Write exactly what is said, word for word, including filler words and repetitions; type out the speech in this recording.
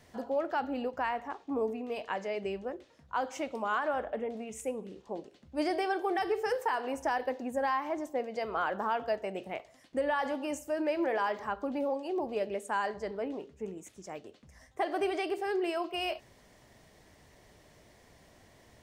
दुकोण का भी लुक आया था। मूवी में अजय देवगन, अक्षय कुमार और रणवीर सिंह भी होंगे। विजय देवरकोंडा की फिल्म फैमिली स्टार का टीजर आया है, जिसमें विजय मारधाड़ करते दिख रहे हैं। दिल राजू की इस फिल्म में मृणाल ठाकुर भी होंगी। मूवी अगले साल जनवरी में रिलीज की जाएगी। थलपति विजय की फिल्म लियो के